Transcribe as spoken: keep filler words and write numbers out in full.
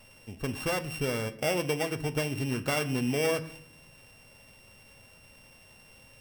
from shrubs, uh, all of the wonderful things in your garden and more.